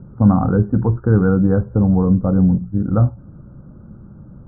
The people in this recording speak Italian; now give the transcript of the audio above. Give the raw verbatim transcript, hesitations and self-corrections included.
personale si può scrivere di essere un volontario Mozilla?